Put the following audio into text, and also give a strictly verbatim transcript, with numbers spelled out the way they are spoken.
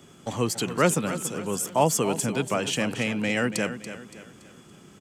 hosted residents. It was also attended by Champaign Mayor Deb